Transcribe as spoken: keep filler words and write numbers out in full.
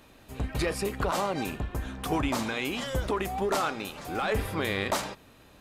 जैसे कहानी, थोड़ी नई थोड़ी पुरानी, लाइफ में